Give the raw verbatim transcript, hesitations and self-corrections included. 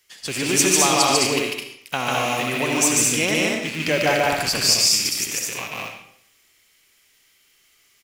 So if you listened to last week um, and you want to listen again, you can go back because I've